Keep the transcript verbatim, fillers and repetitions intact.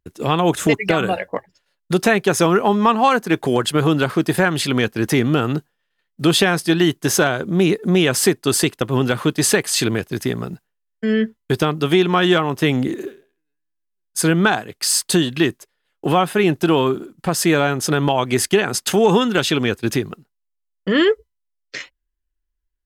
Han har åkt fortare. Då tänker jag så, om man har ett rekord som är hundrasjuttiofem kilometer i timmen, då känns det ju lite så här me- mesigt att sikta på hundrasjuttiosex kilometer i timmen. Mm. Utan då vill man göra någonting så det märks tydligt. Och varför inte då passera en sån här magisk gräns? tvåhundra kilometer i timmen. Mm.